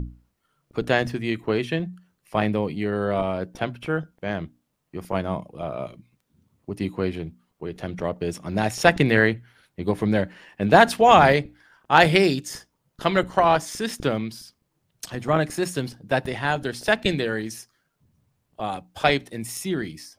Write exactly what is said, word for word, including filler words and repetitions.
Put that into the equation. Find out your uh, temperature. Bam. You'll find out uh, with the equation what your temp drop is. On that secondary, you go from there. And that's why I hate coming across systems, hydronic systems, that they have their secondaries uh, piped in series.